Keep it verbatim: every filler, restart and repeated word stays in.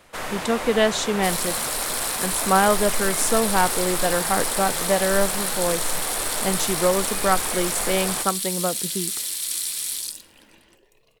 He took it as she meant it, and smiled at her so happily that her heart got the better of her voice, and she rose abruptly, saying something about the heat.